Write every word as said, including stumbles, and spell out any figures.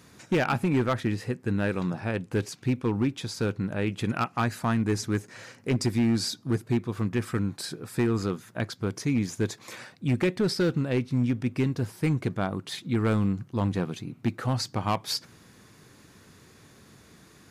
Yeah, I think you've actually just hit the nail on the head, that people reach a certain age, and I, I find this with interviews with people from different fields of expertise, that you get to a certain age and you begin to think about your own longevity, because perhaps